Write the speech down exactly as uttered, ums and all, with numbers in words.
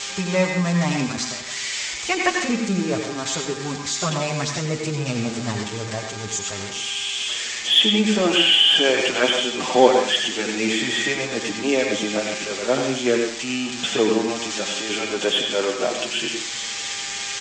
Φιλεύουμε να είμαστε. Ποια είναι τα κριτήρια που μας οδηγούν στο να είμαστε με τη μία ή με την άλλη πλευρά, κύριε Τσουκαλή? Συνήθως, ε, τουλάχιστον χώρες, κυβερνήσεις είναι με τη μία με την άλλη πλευρά γιατί θεωρούν ότι ταυτίζονται τα συμφέροντά τους.